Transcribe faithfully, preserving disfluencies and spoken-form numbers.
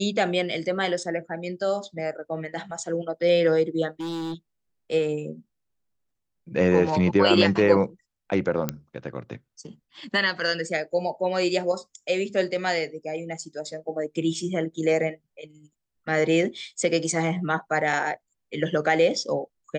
Y también el tema de los alojamientos, ¿me recomendás más algún hotel o Airbnb? Eh, Eh, ¿cómo, cómo dirías definitivamente, vos? ay, perdón, que te corté. Sí. No, no, perdón, decía, ¿cómo, cómo dirías vos? He visto el tema de, de que hay una situación como de crisis de alquiler en, en Madrid. Sé que quizás es más para los locales o